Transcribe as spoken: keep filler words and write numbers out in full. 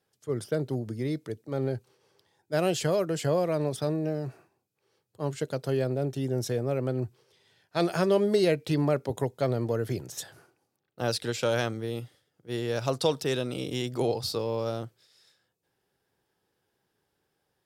fullständigt obegripligt. Men eh, när han kör, då kör han och sen eh, han försöker ta igen den tiden senare. Men han, han har mer timmar på klockan än vad det finns. När jag skulle köra hem vid, vid halv tolv tiden igår så... Eh,